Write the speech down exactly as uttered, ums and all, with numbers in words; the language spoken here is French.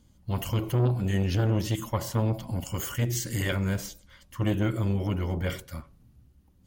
Entre-temps naît une jalousie croissante entre Fritz et Ernest, tous les deux amoureux de Roberta.